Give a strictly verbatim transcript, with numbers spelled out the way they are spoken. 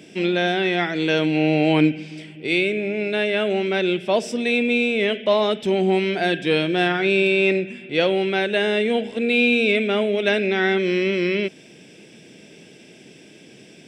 لا يعلمون إن يوم الفصل ميقاتهم أجمعين يوم لا يغني مولى عن